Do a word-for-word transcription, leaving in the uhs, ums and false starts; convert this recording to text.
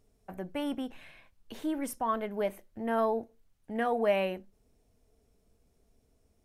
of the baby, he responded with, no, no way.